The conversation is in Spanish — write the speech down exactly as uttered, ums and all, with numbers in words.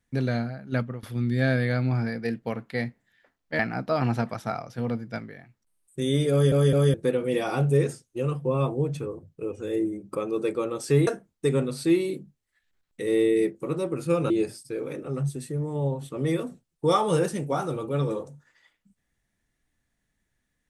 de la, la profundidad, digamos, de- del por qué. Bueno, a todos nos ha pasado, seguro a ti también. Sí, oye, oye, oye, pero mira, antes yo no jugaba mucho, o sea, y cuando te conocí, te conocí eh, por otra persona, y este, bueno, nos hicimos amigos, jugábamos de vez en cuando, me acuerdo,